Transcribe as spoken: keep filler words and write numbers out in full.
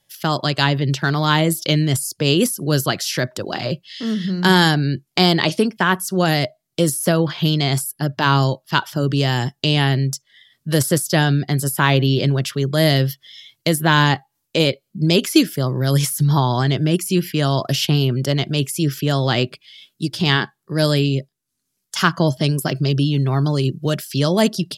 felt like I've internalized in this space was like stripped away. Mm-hmm. Um, and I think that's what is so heinous about fat phobia and the system and society in which we live is that it makes you feel really small and it makes you feel ashamed and it makes you feel like you can't really tackle things like maybe you normally would feel like you